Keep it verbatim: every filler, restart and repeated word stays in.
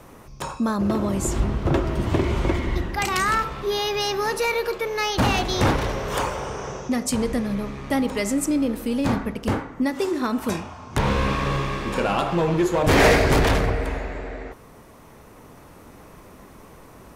మా అమ్మ వాయిస్. ఇక్కడ ఏవేవో జరుగుతున్నాయి డాడీ. నా చిన్నతనంలో దాని ప్రెజెన్స్ ని నేను ఫీల్ అయినప్పటికీ నథింగ్ హార్మ్ఫుల్. ఇక్కడ ఆత్మ ఉంది స్వామి.